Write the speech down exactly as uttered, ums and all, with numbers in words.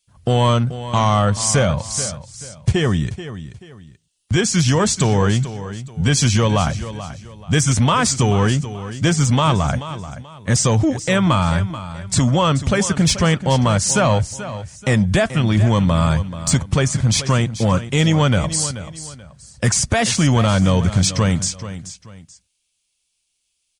on ourselves. Period. This is your story. This is your life. This is my story. This is my life. And so who am I to, one, place a constraint on myself, and definitely who am I to place a constraint on anyone else, especially when I know the constraints